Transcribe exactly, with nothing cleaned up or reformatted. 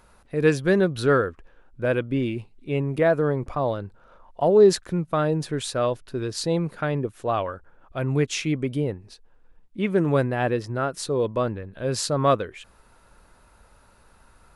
It has been observed that a bee, in gathering pollen, always confines herself to the same kind of flower on which she begins, even when that is not so abundant as some others.